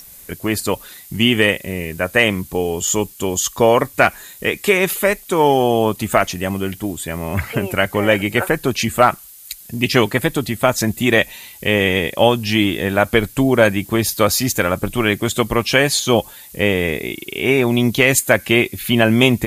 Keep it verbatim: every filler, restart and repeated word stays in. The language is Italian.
per questo vive eh, da tempo sotto scorta. Eh, che effetto ti fa, ci diamo del tu, siamo sì, tra colleghi, certo. Che effetto ci fa, dicevo, che effetto ti fa sentire eh, oggi eh, l'apertura di questo, assistere all'apertura di questo processo eh, e un'inchiesta che finalmente